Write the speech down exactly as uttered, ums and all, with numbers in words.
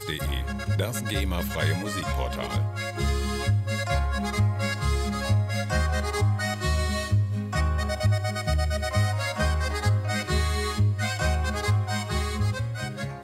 punkt de, das gamerfreie Musikportal.